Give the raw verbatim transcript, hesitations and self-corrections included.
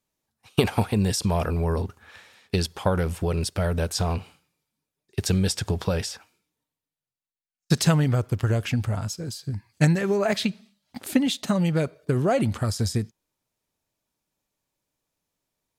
you know, in this modern world is part of what inspired that song. It's a mystical place. So tell me about the production process. And they will actually finish telling me about the writing process. It